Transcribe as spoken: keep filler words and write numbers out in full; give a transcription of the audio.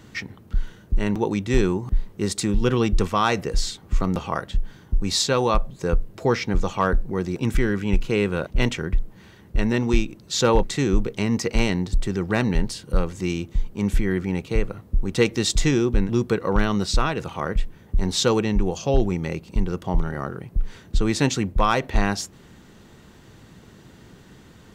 And what we do is to literally divide this from the heart. We sew up the portion of the heart where the inferior vena cava entered, and then we sew a tube end to end to the remnant of the inferior vena cava. We take this tube and loop it around the side of the heart and sew it into a hole we make into the pulmonary artery. So we essentially bypass